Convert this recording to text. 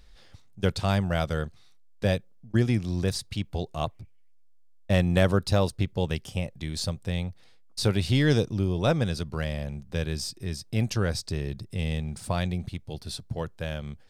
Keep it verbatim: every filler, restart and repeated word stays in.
their time rather, that really lifts people up and never tells people they can't do something. So to hear that Lululemon is a brand that is is interested in finding people to support them,